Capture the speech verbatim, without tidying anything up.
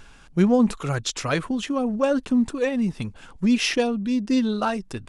We won't grudge trifles. You are welcome to anything. We shall be delighted.